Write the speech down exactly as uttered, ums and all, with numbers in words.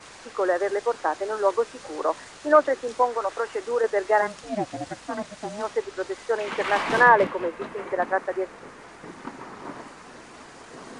piccole averle portate in un luogo sicuro. Inoltre si impongono procedure per garantire che le persone bisognose di protezione internazionale, come vittime della tratta di esseri